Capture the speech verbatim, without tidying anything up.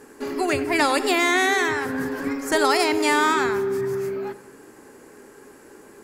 Có quyền thay đổi nha. Xin lỗi em nha.